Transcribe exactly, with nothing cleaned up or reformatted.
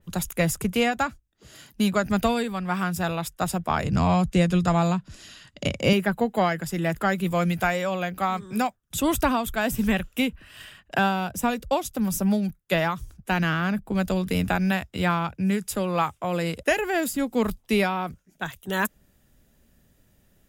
tästä keskitietä. Niin kuin, että mä toivon vähän sellaista tasapainoa tietyllä tavalla. Eikä koko aika silleen, että kaikki voi mitä ei ollenkaan. No, susta hauska esimerkki. Äh, sä olit ostamassa munkkeja tänään, kun me tultiin tänne. Ja nyt sulla oli terveysjogurttia. Pähkinää.